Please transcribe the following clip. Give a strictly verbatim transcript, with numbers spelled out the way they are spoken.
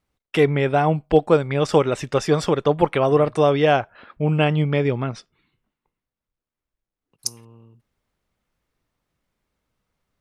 que me da un poco de miedo sobre la situación, sobre todo porque va a durar todavía un año y medio más. Mm,